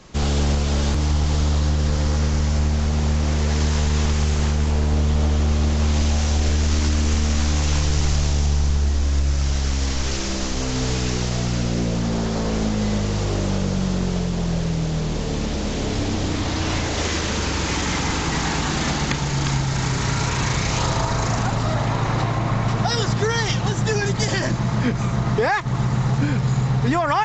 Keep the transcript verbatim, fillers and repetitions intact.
Yeah? Are you all right?